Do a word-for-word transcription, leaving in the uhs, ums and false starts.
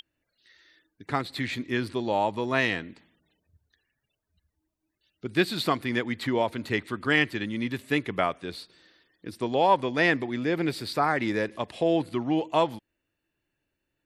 The Constitution is the law of the land. But this is something that we too often take for granted, and you need to think about this. It's the law of the land, but we live in a society that upholds the rule of